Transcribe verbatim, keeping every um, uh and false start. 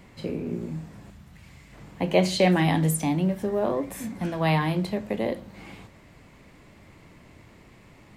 to, I guess, share my understanding of the world and the way I interpret it.